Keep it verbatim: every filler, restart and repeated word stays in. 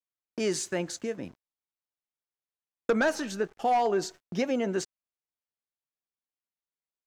is thanksgiving. The message that Paul is giving in this